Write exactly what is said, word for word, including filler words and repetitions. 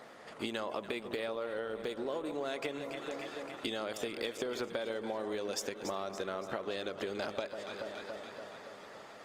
you know, a big baler or a big loading wagon. You know, if they if there was a better, more realistic mod, then I'd probably end up doing that. But